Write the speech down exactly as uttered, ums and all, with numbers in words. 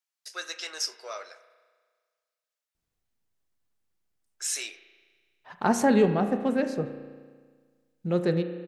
Después de que Nezuko habla. Sí. ¿Ha salido más después de eso? No tenía